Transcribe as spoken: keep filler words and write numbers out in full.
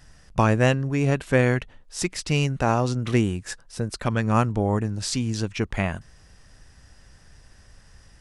By then we had fared sixteen thousand leagues since coming on board in the seas of Japan.